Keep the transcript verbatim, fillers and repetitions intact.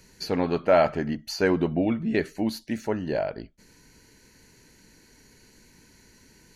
Sono dotate di pseudobulbi e fusti fogliari.